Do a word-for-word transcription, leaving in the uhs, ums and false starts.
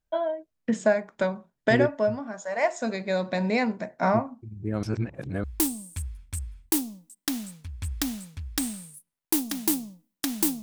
Ay, exacto. De- Pero podemos hacer eso que quedó pendiente. Ah, digamos, es ne- ne-